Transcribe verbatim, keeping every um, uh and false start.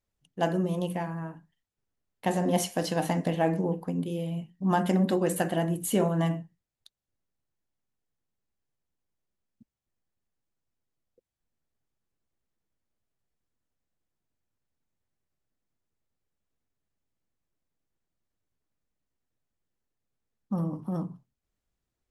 La domenica a casa mia si faceva sempre il ragù, quindi ho mantenuto questa tradizione. Mm, mm.